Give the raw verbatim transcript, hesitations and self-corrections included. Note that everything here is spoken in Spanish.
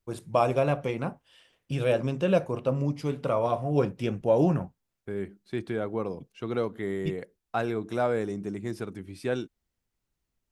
pues valga la pena y realmente le acorta mucho el trabajo o el tiempo a uno. Sí, sí, estoy de acuerdo. Yo creo Y que algo clave de la inteligencia artificial